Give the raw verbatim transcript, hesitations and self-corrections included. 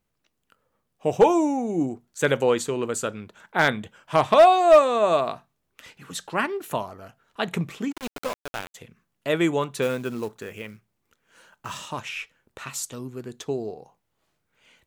"Ho-ho!" said a voice all of a sudden, and "Ha-ha!" It was Grandfather. I'd completely forgotten about him. Everyone turned and looked at him. A hush passed over the tour.